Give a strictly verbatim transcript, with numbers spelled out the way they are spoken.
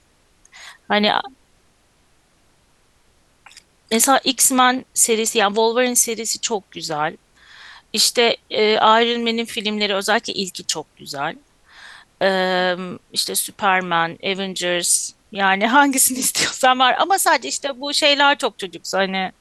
Hani mesela X-Men serisi yani Wolverine serisi çok güzel. İşte e, Iron Man'in filmleri özellikle ilki çok güzel. Eee işte Superman, Avengers yani hangisini istiyorsan var ama sadece işte bu şeyler çok çocuksu hani